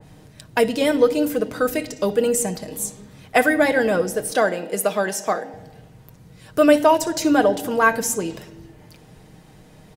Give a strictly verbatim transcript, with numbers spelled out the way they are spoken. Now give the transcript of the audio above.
I began looking for the perfect opening sentence. Every writer knows that starting is the hardest part. But my thoughts were too muddled from lack of sleep.